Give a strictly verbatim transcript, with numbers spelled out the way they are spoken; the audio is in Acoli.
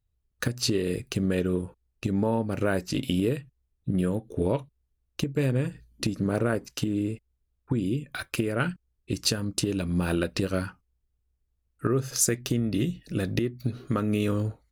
ka ce kimedo gimo marac i iye nyo kwok ki bene tic marac ki wi akira i cam tye lamal atika. Ruth Secindi ladit ma ngiyo